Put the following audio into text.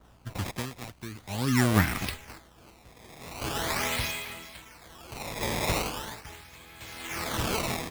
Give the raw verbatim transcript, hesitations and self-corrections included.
All year round.